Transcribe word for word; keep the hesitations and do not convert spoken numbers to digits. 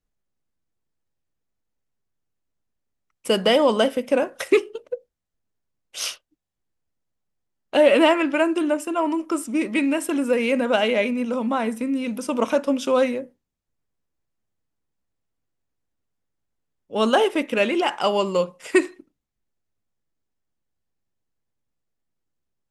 تصدقي والله فكرة. أيوة، نعمل براند لنفسنا وننقذ بيه بيه الناس اللي زينا بقى يا عيني، اللي هم عايزين يلبسوا براحتهم شوية. والله فكرة، ليه لأ والله.